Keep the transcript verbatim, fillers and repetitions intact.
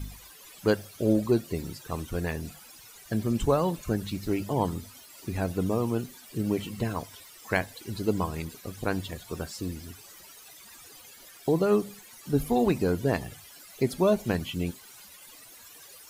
But all good things come to an end, and from twelve twenty-three on, we have the moment in which doubt crept into the mind of Francesco d'Assisi. Although, before we go there, it's worth mentioning